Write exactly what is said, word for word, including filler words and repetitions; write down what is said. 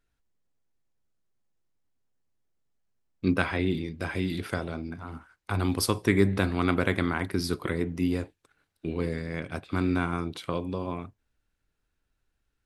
ده حقيقي، ده حقيقي فعلا. آه، انا انبسطت جدا وانا براجع معاك الذكريات ديت، واتمنى ان شاء الله